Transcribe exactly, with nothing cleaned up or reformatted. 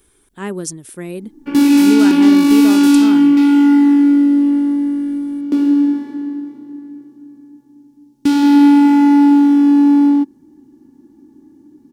I wasn't afraid. I knew I had him beat all the time.